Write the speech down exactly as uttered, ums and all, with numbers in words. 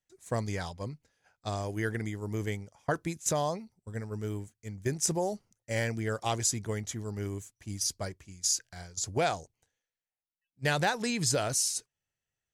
from the album. Uh, we are going to be removing Heartbeat Song. We're going to remove Invincible. And we are obviously going to remove Piece by Piece as well. Now that leaves us